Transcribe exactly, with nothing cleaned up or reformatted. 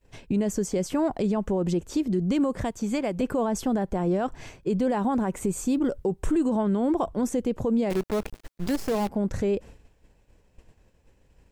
Une association ayant pour objectif de démocratiser la décoration d'intérieur et de la rendre accessible au plus grand nombre. On s'était promis à l'époque de se rencontrer